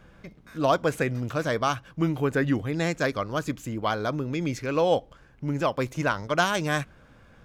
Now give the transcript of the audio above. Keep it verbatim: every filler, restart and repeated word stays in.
ร้อยเปอร์เซ็นต์ มึงเข้าใจป่ะมึงควรจะอยู่ให้แน่ใจก่อนว่าสิบสี่วันแล้วมึงไม่มีเชื้อโรคมึงจะออกไปทีหลังก็ได้ไง